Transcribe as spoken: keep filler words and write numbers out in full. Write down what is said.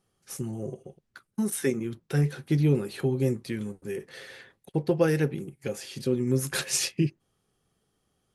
その、感性に訴えかけるような表現っていうので、言葉選びが非常に難しい